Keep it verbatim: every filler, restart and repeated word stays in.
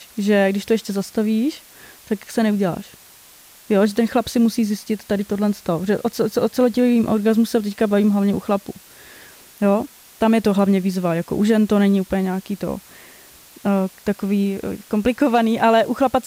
že když to ještě zastavíš, tak se neuděláš. Jo, že ten chlap si musí zjistit tady tohle stav. Že o celotělovém orgazmu se teďka bavím hlavně u chlapů. Jo, tam je to hlavně výzva, jako u žen to není úplně nějaký to uh, takový uh, komplikovaný, ale u chlapa